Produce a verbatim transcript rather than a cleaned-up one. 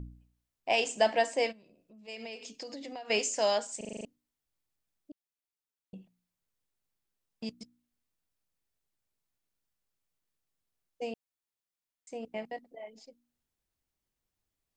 É isso, dá pra você ver meio que tudo de uma vez só, assim. Sim, sim, é verdade.